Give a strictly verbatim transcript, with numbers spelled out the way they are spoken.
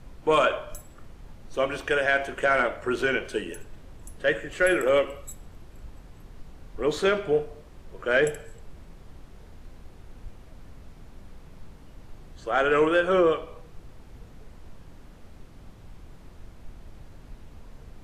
But, so I'm just going to have to kind of present it to you. Take your trailer hook, real simple, okay? Slide it over that hook.